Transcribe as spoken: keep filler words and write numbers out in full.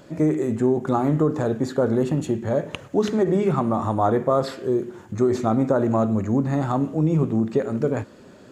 कि जो क्लाइंट और थेरेपिस्ट का रिलेशनशिप है उसमें भी हम हमारे पास जो इस्लामी तालीमात मौजूद हैं हम उन्हीं हदूद के अंदर रह